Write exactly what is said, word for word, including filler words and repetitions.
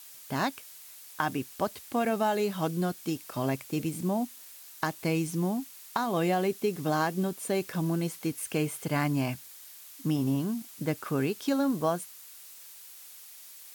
tak, aby podporovali hodnoty kolektivizmu, ateizmu a lojality k vládnucej komunistickej strane. Meaning, the curriculum was